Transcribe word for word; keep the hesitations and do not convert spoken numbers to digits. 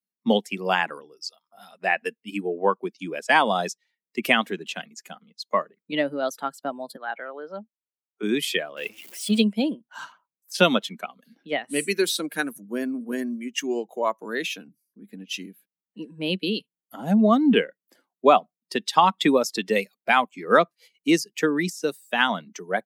multilateralism, uh, that, that he will work with U S allies to counter the Chinese Communist Party. You know who else talks about multilateralism? Who, Shelley? Xi Jinping. So much in common. Yes. Maybe there's some kind of win-win mutual cooperation we can achieve. Maybe. I wonder. Well, to talk to us today about Europe is Teresa Fallon, Director